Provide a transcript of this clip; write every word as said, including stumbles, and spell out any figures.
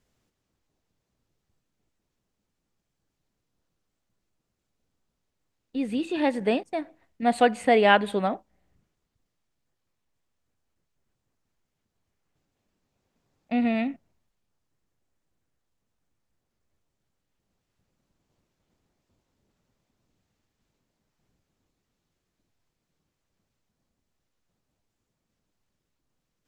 Existe residência? Não é só de seriado isso, não? Uhum.